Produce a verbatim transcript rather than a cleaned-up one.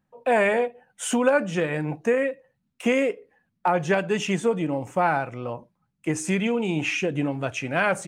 è sulla gente che ha già deciso di non farlo, che si riunisce, di non vaccinarsi,